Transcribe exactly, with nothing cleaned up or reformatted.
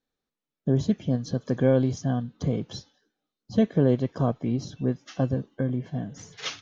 The recipients of the Girly Sound tapes circulated copies with other early fans.